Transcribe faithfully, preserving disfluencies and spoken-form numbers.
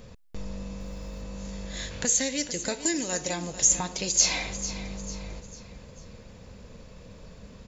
Посоветуй, какую мелодраму посмотреть.